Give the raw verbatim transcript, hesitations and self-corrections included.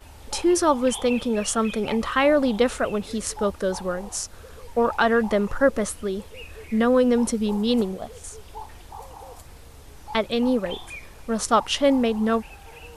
Tuzov was thinking of something entirely different when he spoke those words, or uttered them purposely, knowing them to be meaningless. At any rate, Rostopchin made no